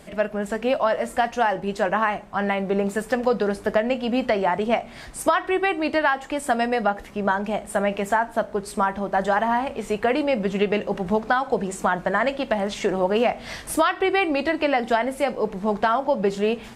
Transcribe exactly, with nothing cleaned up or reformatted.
Network मिल सके और इसका ट्रायल भी चल रहा है। ऑनलाइन बिलिंग सिस्टम को दुरुस्त करने की भी तैयारी है। स्मार्ट प्रीपेड मीटर आज के समय में वक्त की मांग है। समय के साथ सब कुछ स्मार्ट होता जा रहा है। इसी कड़ी में बिजली बिल उपभोक्ताओं को भी स्मार्ट बनाने की पहल शुरू हो गई है। स्मार्ट प्रीपेड मीटर के लग जाने से अब उपभोक्ताओं को बिजली